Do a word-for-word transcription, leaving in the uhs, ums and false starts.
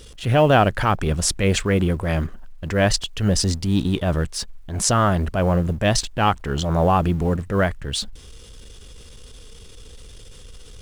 She held out a copy of a space radiogram addressed to Missus D E Everts and signed by one of the best doctors on the lobby board of directors.